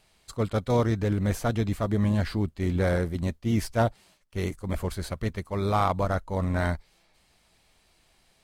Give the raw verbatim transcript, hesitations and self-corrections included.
ascoltatori del messaggio di Fabio Mignasciutti, il vignettista che, come forse sapete, collabora con